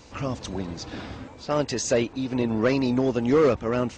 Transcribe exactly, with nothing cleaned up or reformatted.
craft's wings. Scientists say even in rainy northern Europe, around